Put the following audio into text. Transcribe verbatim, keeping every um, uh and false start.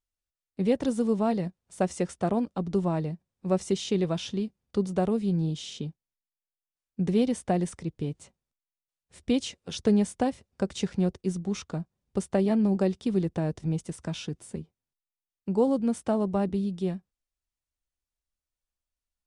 Ветры завывали, со всех сторон обдували, во все щели вошли, тут здоровья не ищи. Двери стали скрипеть. В печь, что не ставь, как чихнет избушка, постоянно угольки вылетают вместе с кашицей. Голодно стало бабе Яге.